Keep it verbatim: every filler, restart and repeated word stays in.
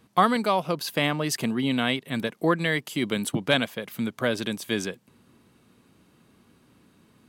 Armengol hopes families can reunite and that ordinary Cubans will benefit from the president's visit.